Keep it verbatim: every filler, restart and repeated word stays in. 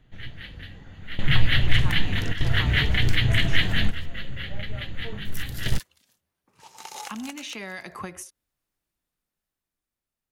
I'm going to share a quick